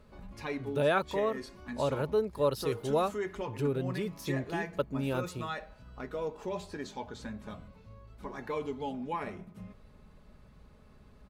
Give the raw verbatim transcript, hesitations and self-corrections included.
दया कौर और रतन कौर से हुआ, जो रंजीत सिंह की पत्नियां थीं। I go across to this hawker centre, but I go the wrong way.